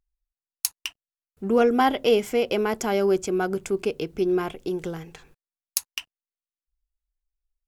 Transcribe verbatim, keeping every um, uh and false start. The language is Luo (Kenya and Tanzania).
Duol mar Efe ema tayo weche mag tuke e piny mar England.